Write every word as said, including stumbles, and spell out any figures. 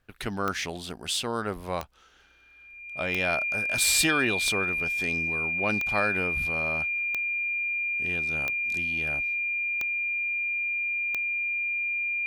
commercials that were sort of uh, a, uh, a serial sort of a thing, where one part of uh, yeah, the the uh,